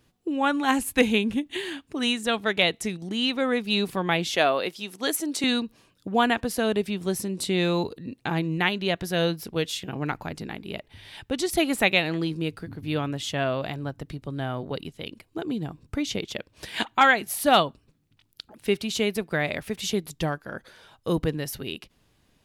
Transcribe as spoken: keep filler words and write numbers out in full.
One last thing, please don't forget to leave a review for my show. If you've listened to one episode, if you've listened to uh, ninety episodes, which, you know, we're not quite to ninety yet, but just take a second and leave me a quick review on the show and let the people know what you think. Let me know. Appreciate you. All right. So Fifty Shades of Grey, or Fifty Shades Darker, opened this week.